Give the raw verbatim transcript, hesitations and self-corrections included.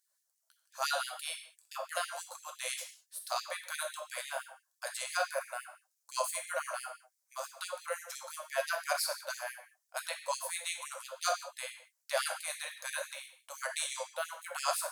ਹਾਲਾਂਕਿ ਆਪਣਾ ਮੁੱਖ ਉਦੇਸ਼ ਸਥਾਪਿਤ ਕਰਨ ਤੋਂ ਪਹਿਲਾਂ ਅਜਿਹਾ ਕਰਨਾ ਕੌਫੀ ਬਣਾਉਣਾ ਮਹੱਤਵਪੂਰਨ ਜੋਖਮ ਪੈਦਾ ਕਰ ਸਕਦਾ ਹੈ ਅਤੇ ਕੌਫੀ ਦੀ ਗੁਣਵੱਤਾ ਉੱਤੇ ਧਿਆਨ ਕੇਂਦਰਿਤ ਕਰਨ ਦੀ ਤੁਹਾਡੀ ਯੋਗਤਾ ਨੂੰ ਘਟਾ ਸਕਦਾ ਹੈ।